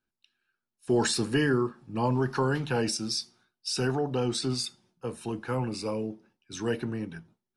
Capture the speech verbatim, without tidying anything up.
For severe, non-recurring cases, several doses of fluconazole is recommended.